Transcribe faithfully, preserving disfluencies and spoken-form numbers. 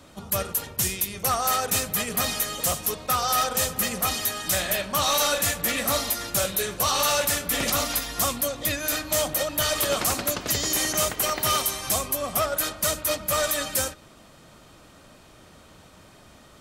पर दीवार भी हम, रफ्तार भी हम, मैमार भी हम, तलवार भी हम, हम इल्म हुनर, हम तीर कमा, हम हर तक बरकत।